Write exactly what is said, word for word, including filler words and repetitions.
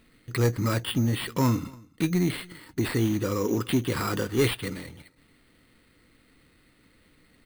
K let mladší než on, i když by se jí dalo určitě hádat ještě méně.